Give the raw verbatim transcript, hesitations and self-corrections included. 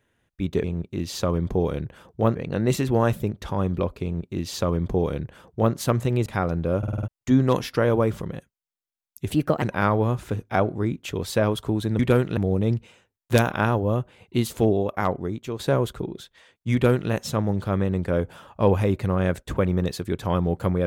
be doing is so important. One thing, and this is why I think time blocking is so important. Once something is calendar, do not stray away from it. If you've got an hour for outreach or sales calls in the you don't let morning, that hour is for outreach or sales calls. You don't let someone come in and go, oh, hey, can I have twenty minutes of your time, or can we have